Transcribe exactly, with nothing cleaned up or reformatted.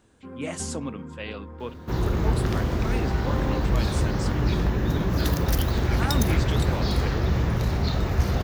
Yes, some of them failed, but for the most part, the guy is working on trying to send some people. And he's just got